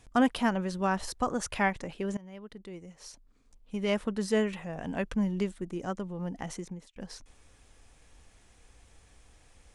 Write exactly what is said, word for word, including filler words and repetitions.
On account of his wife's spotless character, he was unable to do this. He therefore deserted her and openly lived with the other woman as his mistress.